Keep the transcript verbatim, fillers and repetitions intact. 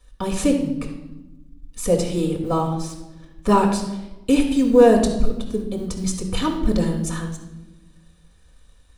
"I think," said he at last, "that if you were to put them into Mister Camperdown's hands—"